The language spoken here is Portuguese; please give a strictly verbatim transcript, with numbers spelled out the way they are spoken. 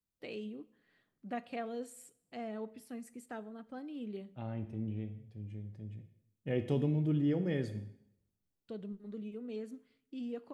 sorteio daquelas é, opções que estavam na planilha. Ah, entendi, entendi, entendi. E aí todo mundo lia o mesmo. Todo mundo lia o mesmo e ia